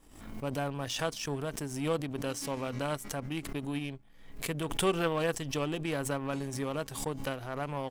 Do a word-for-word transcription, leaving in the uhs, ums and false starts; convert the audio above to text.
و در مشهد شهرت زیادی به دست آورده است تبریک بگوییم که دکتر روایت جالبی از اولین زیارت خود در حرم